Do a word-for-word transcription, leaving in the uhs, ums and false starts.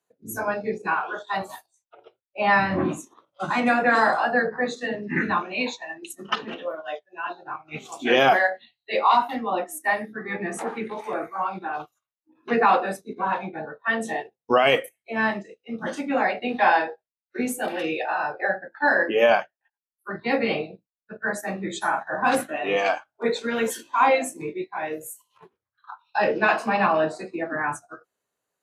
someone who's not repentant. And I know there are other Christian denominations, in particular, like the non-denominational church, yeah. where they often will extend forgiveness to people who have wronged them without those people having been repentant. Right. And in particular, I think uh, recently, uh, Erica Kirk yeah. forgiving the person who shot her husband, yeah. which really surprised me because, uh, not to my knowledge, did he ever ask for